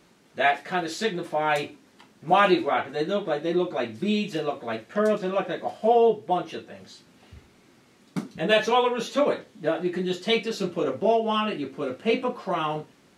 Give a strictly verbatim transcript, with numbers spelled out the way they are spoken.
that kind of signify Mardi Gras. They look like they look like beads, they look like pearls, they look like a whole bunch of things. And that's all there is to it. You can just take this and put a bow on it, you put a paper crown,